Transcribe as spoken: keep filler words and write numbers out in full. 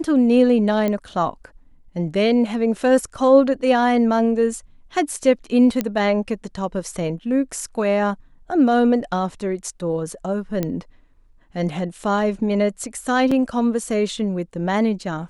until nearly nine o'clock, and then, having first called at the ironmonger's, had stepped into the bank at the top of Saint Luke's Square a moment after its doors opened, and had five minutes' exciting conversation with the manager.